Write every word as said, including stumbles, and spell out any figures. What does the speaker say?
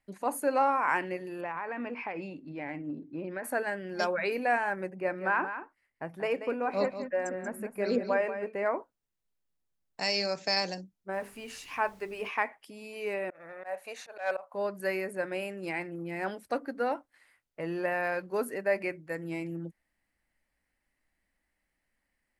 منفصلة عن العالم الحقيقي. يعني يعني مثلا لو أيوة. عيلة متجمعة هتلاقي كل واحد ماسك الموبايل بتاعه، ايوه فعلا. ما فيش حد بيحكي، ما فيش العلاقات زي زمان. يعني انا مفتقدة الجزء ده جدا. يعني